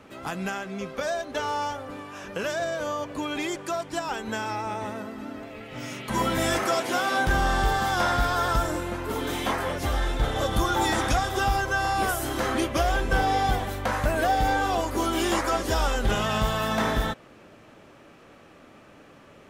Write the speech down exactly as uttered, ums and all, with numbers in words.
Ananipenda leo kuliko jana, kuliko jana, kuliko jana, kuliko jana. Nipenda leo kuliko jana.